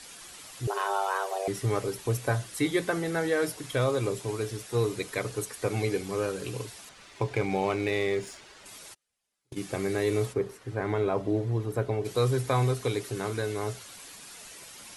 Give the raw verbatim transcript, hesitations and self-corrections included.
Va, va, va, buenísima respuesta. Sí, yo también había escuchado de los sobres estos de cartas que están muy de moda, de los Pokémones. Y también hay unos juguetes que se llaman la Bubus, o sea, como que todas estas ondas coleccionables, ¿no?